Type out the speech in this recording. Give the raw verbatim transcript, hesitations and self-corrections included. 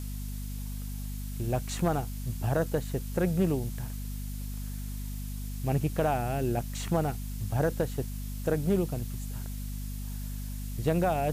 లక్ష్మణ భరత శత్రుఘ్నులు ఉంటారు. మనకిక్కడ లక్ష్మణ భరత శత్రుఘ్నులు కనిపిస్తారు. నిజంగా